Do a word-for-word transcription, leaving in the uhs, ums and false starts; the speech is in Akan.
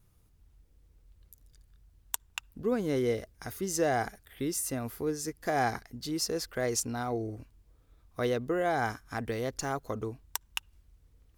Bronya yɛ afidie a Christianfoɔ dze kaa Jesus Christ n'awo. Ɔyɛ bere a adɔeɛ taa kɔ do.